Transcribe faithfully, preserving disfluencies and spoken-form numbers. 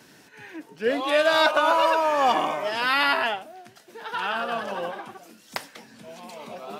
Drink oh. it up! Yeah! Animal!